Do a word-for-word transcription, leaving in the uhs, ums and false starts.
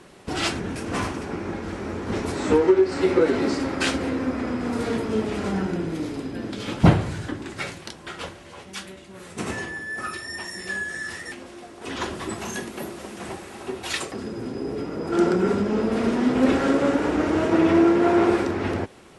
Соболевский правительство.